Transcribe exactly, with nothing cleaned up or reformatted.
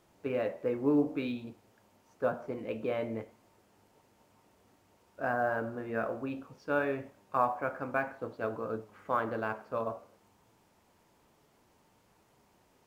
but yeah, they will be starting again um, maybe about a week or so after I come back, because obviously I've got to find a laptop,